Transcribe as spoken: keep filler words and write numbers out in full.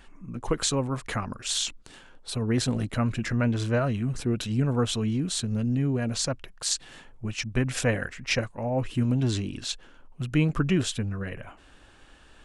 the quicksilver of commerce, so recently come to tremendous value through its universal use in the new antiseptics, which bid fair to check all human disease, was being produced in Nareda.